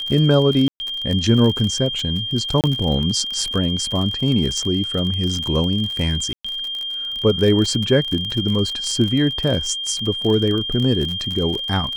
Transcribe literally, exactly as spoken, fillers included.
In melody and general conception, his tone poems sprang spontaneously from his glowing fancy, but they were subjected to the most severe tests before they were permitted to go out